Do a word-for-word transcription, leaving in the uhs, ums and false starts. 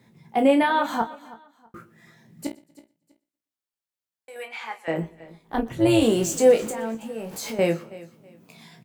And in our heart, do in heaven. And please do it down here too.